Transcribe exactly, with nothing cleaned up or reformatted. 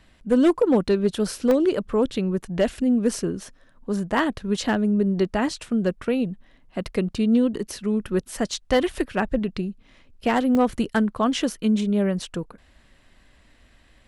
The locomotive, which was slowly approaching with deafening whistles, was that which, having been detached from the train, had continued its route with such terrific rapidity, carrying off the unconscious engineer and stoker.